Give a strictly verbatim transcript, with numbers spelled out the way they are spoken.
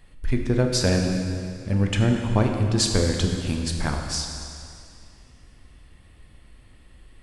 picked it up sadly, and returned quite in despair to the king's palace.